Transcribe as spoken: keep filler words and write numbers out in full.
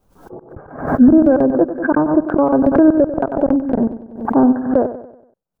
Viewer, just try to draw a little bit of attention. Thanks.